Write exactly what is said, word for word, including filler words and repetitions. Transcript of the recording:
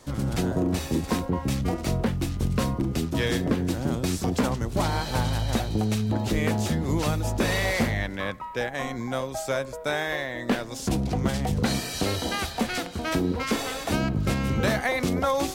Yeah, so tell me why can't you understand that there ain't no such thing as a Superman? There ain't no